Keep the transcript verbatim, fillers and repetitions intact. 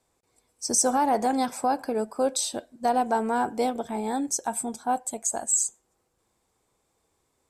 Ce sera la dernière fois que le coach d'Alabama Bear Bryant affrontera Texas.